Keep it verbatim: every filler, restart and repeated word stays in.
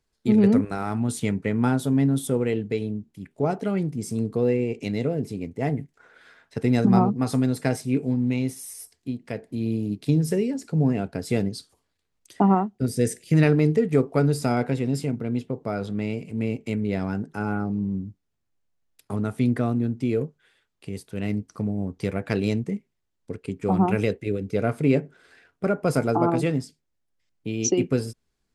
y Ujú. retornábamos siempre más o menos sobre el veinticuatro o veinticinco de enero del siguiente año. O sea, tenías ma- Ajá. más o menos casi un mes y, ca- y quince días como de vacaciones. Ajá. Entonces, generalmente yo cuando estaba de vacaciones siempre mis papás me, me enviaban a, mm, a una finca donde un tío, que esto era en como tierra caliente, porque yo en Ajá. realidad vivo en tierra fría, para pasar las Ah, vacaciones. Y, y sí. pues